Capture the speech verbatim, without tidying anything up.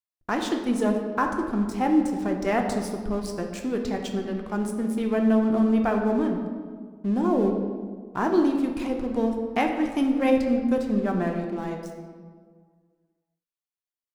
I should deserve utter contempt if I dared to suppose that true attachment and constancy were known only by woman. No, I believe you capable of everything great and good in your married lives.